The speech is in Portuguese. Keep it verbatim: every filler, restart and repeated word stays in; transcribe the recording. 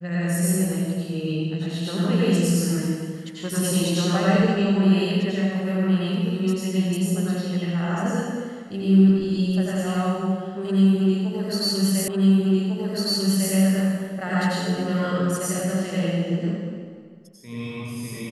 Assim, né, que a gente não vê isso, né. Tipo assim, a gente não vai definir um ambiente até qualquer momento que um extremista pode invadir a casa e e fazer algo ruim, qualquer pessoa ruim, qualquer pessoa de certa prática, de uma certa fé, entendeu? Sim, sim.